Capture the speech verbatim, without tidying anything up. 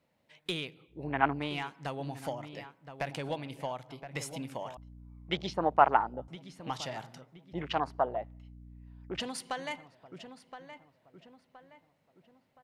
e una nanomea da uomo forte, perché uomini forti, destini forti. Di chi stiamo parlando? Ma certo, di Luciano Spalletti. Luciano Spalletti, Luciano Spalletti, Luciano Spalletti.